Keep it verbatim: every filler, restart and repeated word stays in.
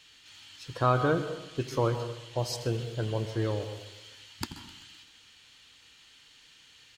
Chicago, Detroit, Boston, and Montreal.